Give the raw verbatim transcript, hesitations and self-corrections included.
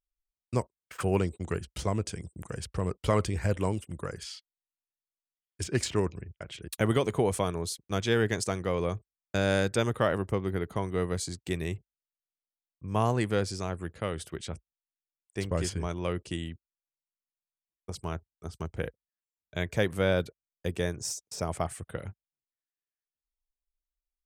not falling from grace, plummeting from grace, plummeting headlong from grace. It's extraordinary, actually. And we got the quarterfinals. Nigeria against Angola. Uh, Democratic Republic of the Congo versus Guinea. Mali versus Ivory Coast, which I think Spicy. is my low-key... That's my, that's my pick. And Cape Verde against South Africa.